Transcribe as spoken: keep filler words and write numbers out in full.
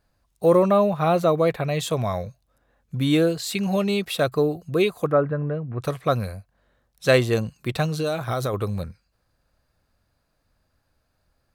अरनाव हा जावबाय थानाय समाव, बियो सिंह'नि फिसाखौ बै खदालजोंनो बुथारफ्लाङो जायजों बिथांजोआ हा जावदोंमोन।